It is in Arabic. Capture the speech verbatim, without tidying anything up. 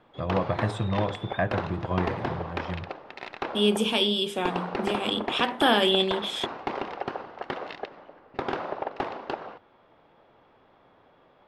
فهو بحس ان هو اسلوب حياتك بيتغير يعني مع الجيم. هي دي حقيقي فعلا، دي حقيقي حتى يعني.